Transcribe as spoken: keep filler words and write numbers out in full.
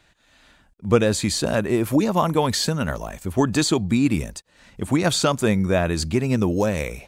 But as he said, if we have ongoing sin in our life, if we're disobedient, if we have something that is getting in the way